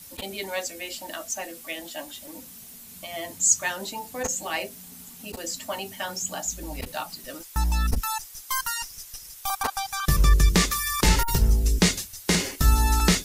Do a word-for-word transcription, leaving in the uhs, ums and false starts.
an Indian reservation outside of Grand Junction, and scrounging for his life. He was twenty pounds less when we adopted him.